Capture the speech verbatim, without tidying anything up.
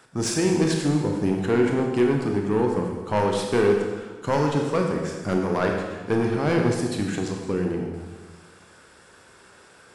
The same is true of the encouragement given to the growth of college spirit, college athletics, and the like in the higher institutions of learning.